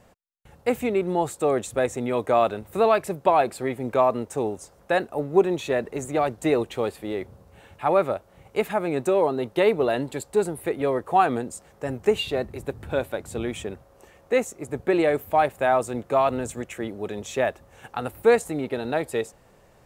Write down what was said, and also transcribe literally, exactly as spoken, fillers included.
If you need more storage space in your garden, for the likes of bikes or even garden tools, then a wooden shed is the ideal choice for you. However, if having a door on the gable end just doesn't fit your requirements, then this shed is the perfect solution. This is the Bilio five thousand Gardener's Retreat wooden shed, and the first thing you're going to notice